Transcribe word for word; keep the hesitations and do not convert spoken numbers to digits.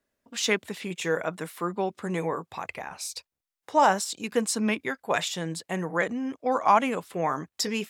shape the future of the Frugalpreneur podcast. Plus, you can submit your questions in written or audio form to be